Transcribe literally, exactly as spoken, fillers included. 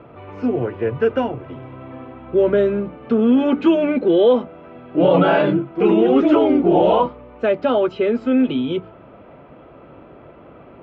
做人的道理。我们读中国，我们读中国，在赵钱孙李